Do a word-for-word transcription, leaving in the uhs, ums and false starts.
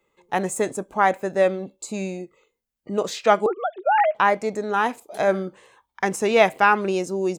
and a sense of pride for them to not struggle I did in life. Um, and so, yeah, family has always